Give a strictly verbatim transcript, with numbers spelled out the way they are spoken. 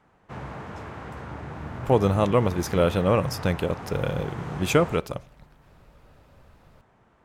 podden handlar om att vi ska lära känna varandra, så tänker jag att eh, vi kör på detta.